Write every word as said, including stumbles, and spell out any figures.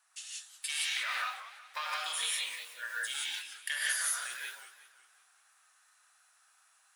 ਕੀ ਪਿਆਰ, ਪਰ ਤੁਸੀਂ ਕੀ ਕਹਿ ਸਕਦੇ ਹੋ।